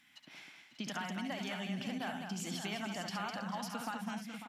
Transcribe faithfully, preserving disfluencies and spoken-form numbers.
Die drei minderjährigen Kinder, die sich während der Tat im Haus befanden,